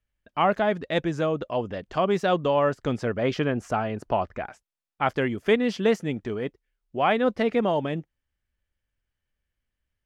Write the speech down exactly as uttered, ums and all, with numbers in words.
archived episode of the Tommy's Outdoors Conservation and Science podcast. After you finish listening to it, why not take a moment